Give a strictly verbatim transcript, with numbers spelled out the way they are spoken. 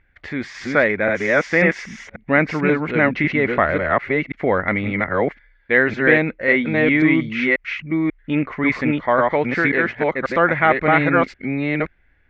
to say that yeah, since Gran Turismo G T A five, four, I mean, there's been a huge increase in car culture. It started happening